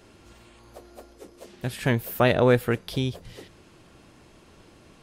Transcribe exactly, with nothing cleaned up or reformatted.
I have to try and fight away for a key.